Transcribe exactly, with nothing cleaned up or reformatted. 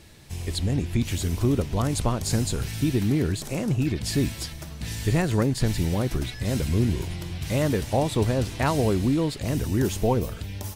Its many features include a blind spot sensor, heated mirrors, and heated seats. It has rain-sensing wipers and a moonroof, and it also has alloy wheels and a rear spoiler.